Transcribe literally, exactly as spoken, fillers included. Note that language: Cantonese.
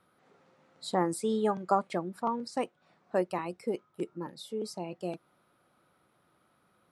嘗試用各種方式去解決粵文書寫嘅